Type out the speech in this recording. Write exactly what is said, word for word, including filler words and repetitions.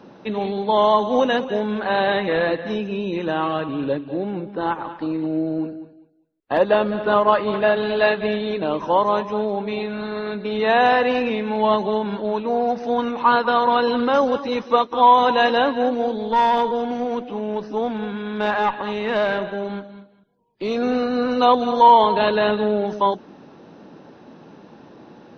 الله لكم آياته لعلكم تعقلون ألم تر إلى الذين خرجوا من ديارهم وهم ألوف حذر الموت فقال لهم الله موتوا ثم أحياهم إن الله له فضل